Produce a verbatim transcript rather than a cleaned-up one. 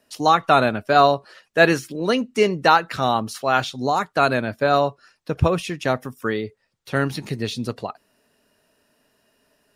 It's Locked On N F L. That is linkedin.com slash Locked On N F L to post your job for free. Terms and conditions apply.